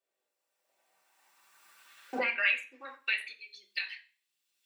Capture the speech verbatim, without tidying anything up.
D'accord, excuse-moi pour pas expliquer visiteurs.